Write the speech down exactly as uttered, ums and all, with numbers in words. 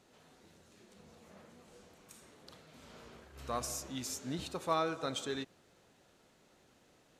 Das ist nicht der Fall. Dann stelle ich